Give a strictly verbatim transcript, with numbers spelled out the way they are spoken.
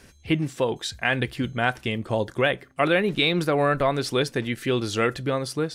Hidden Folks, and a cute math game called Greg. Are there any games that weren't on this list that you feel deserve to be on this list?